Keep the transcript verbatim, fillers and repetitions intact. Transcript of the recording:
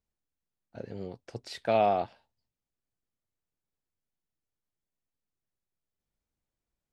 あ、でも土地か。